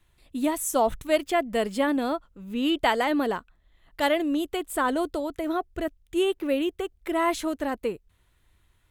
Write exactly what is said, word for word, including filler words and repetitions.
या सॉफ्टवेअरच्या दर्जानं वीट आलाय मला, कारण मी ते चालवतो तेव्हा प्रत्येक वेळी ते क्रॅश होत राहते.